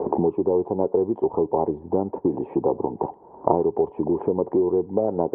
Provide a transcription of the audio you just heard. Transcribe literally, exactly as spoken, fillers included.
მოჭიდავეთა ნაკრები წუხელ პარიზიდან თბილისში დაბრუნდა. აეროპორტში გულშემატკივრებმა